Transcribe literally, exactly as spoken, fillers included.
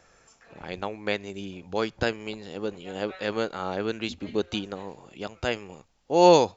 I now man already. Boy time means haven't you haven't haven't uh haven't reach puberty now. Young time. Oh